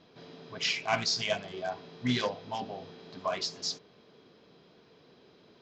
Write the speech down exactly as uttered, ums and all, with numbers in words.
which obviously on a uh, real mobile device this